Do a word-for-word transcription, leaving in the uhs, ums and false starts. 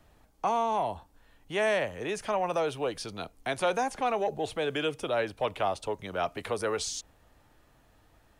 Oh, yeah, it is kind of one of those weeks, isn't it? And so that's kind of what we'll spend a bit of today's podcast talking about, because there is